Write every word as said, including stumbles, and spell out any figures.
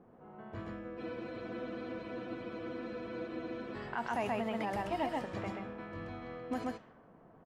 आप साइड में निकाल के रख सकते हैं।